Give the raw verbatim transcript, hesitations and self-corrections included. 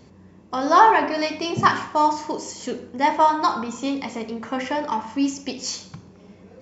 a law regulating such falsehoods should therefore not be seen as an incursion of free speech